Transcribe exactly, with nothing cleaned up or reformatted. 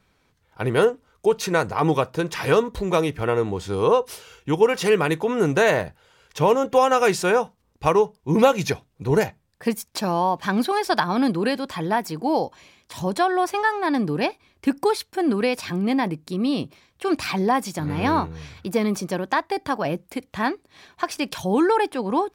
아니면 꽃이나 나무 같은 자연 풍광이 변하는 모습, 요거를 제일 많이 꼽는데 저는 또 하나가 있어요. 바로 음악이죠. 노래. 그렇죠. 방송에서 나오는 노래도 달라지고 저절로 생각나는 노래, 듣고 싶은 노래의 장르나 느낌이 좀 달라지잖아요. 음. 이제는 진짜로 따뜻하고 애틋한, 확실히 겨울 노래 쪽으로